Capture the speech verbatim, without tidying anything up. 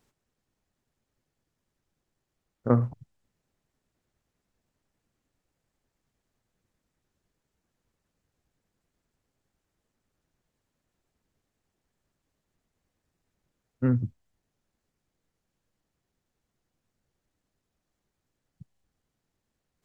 اه. مم.